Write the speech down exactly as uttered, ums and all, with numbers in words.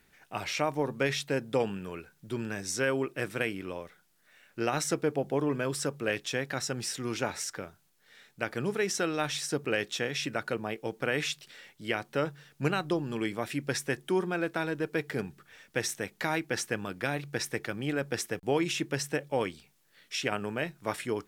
Așa vorbește Domnul, Dumnezeul evreilor. Lasă pe poporul meu să plece ca să-mi slujească. Dacă nu vrei să-l lași să plece și dacă îl mai oprești, iată, mâna Domnului va fi peste turmele tale de pe câmp, peste cai, peste măgari, peste cămile, peste boi și peste oi. Și anume, va fi o